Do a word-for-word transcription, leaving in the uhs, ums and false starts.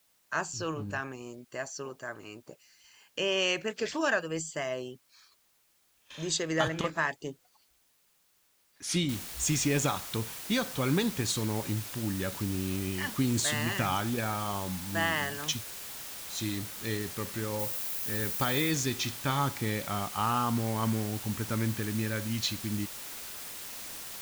Mm. Assolutamente, assolutamente. E perché tu ora dove sei? Dicevi dalle mie Attu- parti. Sì, sì, sì, esatto. Io attualmente sono in Puglia, quindi Ah, qui in Sud bene, Italia, mm, bello. ci- sì, è proprio eh, paese, città che ah, amo, amo completamente le mie radici, quindi